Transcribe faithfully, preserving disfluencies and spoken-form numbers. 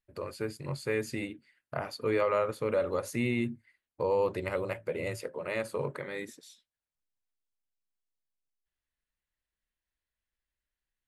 Entonces, no sé si has oído hablar sobre algo así o tienes alguna experiencia con eso o qué me dices.